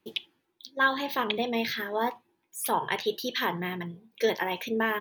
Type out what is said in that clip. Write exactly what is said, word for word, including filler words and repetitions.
เล่าให้ฟังได้ไหมคะว่า สอง อาทิตย์ที่ผ่านมามันเกิดอะไรขึ้นบ้าง?